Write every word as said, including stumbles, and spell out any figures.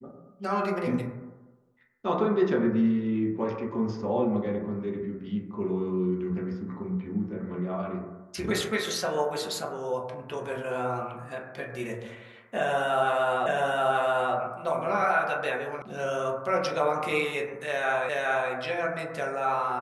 No, no, dimmi, dimmi. No, tu invece avevi qualche console, magari quando eri più piccolo, giocavi sul computer, magari. Sì, questo, questo stavo, questo stavo appunto per, eh, per dire. Eh, eh, no, non era, vabbè, avevo, eh, però giocavo anche eh, eh, generalmente alla,